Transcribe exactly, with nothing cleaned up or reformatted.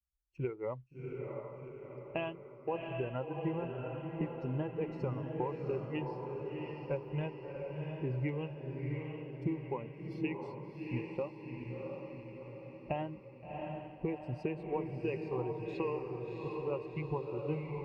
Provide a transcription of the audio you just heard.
kilogram. And what is the another given? If the net external force, that means F net is given two point six newton. And question says what is the acceleration? So this is asking what is the